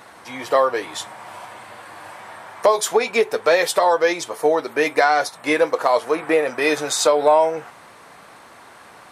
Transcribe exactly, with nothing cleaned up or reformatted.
used R Vs. Folks, we get the best R Vs before the big guys get them because we've been in business so long.